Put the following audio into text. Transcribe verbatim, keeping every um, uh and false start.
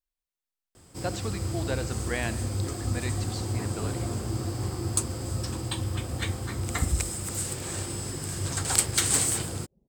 That's really cool that as a brand, you're committed to sustainability.